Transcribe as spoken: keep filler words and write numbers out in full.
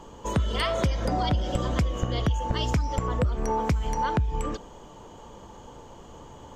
Ya, saya tunggu adik-adik angkatan sembilan S M A Islam Terpadu Al-Quran Palembang.